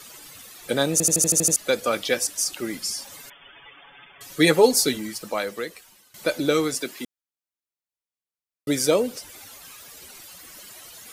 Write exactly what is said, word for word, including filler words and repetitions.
an enzyme that digests grease. We have also used a biobrick that lowers the pH. Result